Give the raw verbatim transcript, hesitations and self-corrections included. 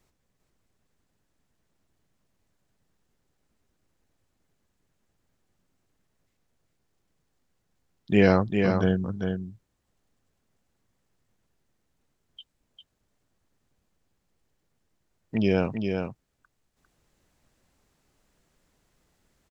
Yeah, and Yeah. then and then yeah. Yeah.